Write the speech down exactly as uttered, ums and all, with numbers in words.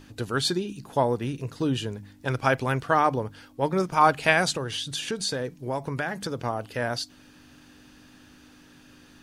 Diversity, equality, inclusion, and the pipeline problem. Welcome to the podcast, or I should say, welcome back to the podcast.